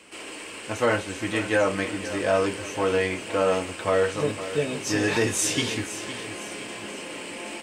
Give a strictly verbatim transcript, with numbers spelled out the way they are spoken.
And for instance, if we did get out and make it to the alley before they got out of the car or something, yeah, they'd see you.